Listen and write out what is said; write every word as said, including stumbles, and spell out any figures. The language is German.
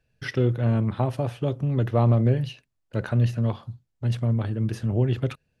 Stück ähm, Haferflocken mit warmer Milch. Da kann ich dann auch, manchmal mache ich da ein bisschen Honig mit